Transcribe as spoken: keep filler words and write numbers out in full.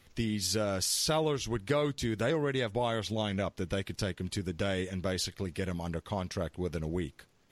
these uh, sellers would go to, they already have buyers lined up that they could take them to the day and basically get them under contract within a week.